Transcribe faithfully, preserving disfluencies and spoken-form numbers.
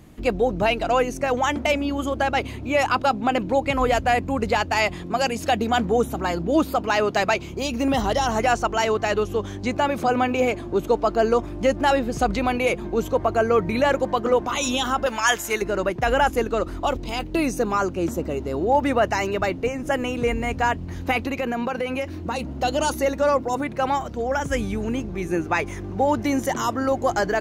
के बहुत भयंकर, और इसका वन टाइम यूज होता है भाई, ये आपका माने ब्रोकन हो जाता है, टूट जाता है, मगर इसका डिमांड बहुत सप्लाई बहुत सप्लाई होता है भाई। एक दिन में हजार हजार सप्लाई होता है दोस्तों। जितना भी फल मंडी है उसको पकड़ लो, जितना भी सब्जी मंडी है उसको पकड़ लो, डीलर को पकड़ लो भाई, यहाँ पे माल सेल करो भाई, तगड़ा सेल करो। और फैक्ट्री से माल कैसे खरीदे वो भी बताएंगे भाई, टेंशन नहीं लेने का, फैक्ट्री का नंबर देंगे भाई, तगड़ा सेल करो और प्रॉफिट कमाओ। थोड़ा सा यूनिक बिजनेस भाई, बहुत दिन से आप लोग को अदरक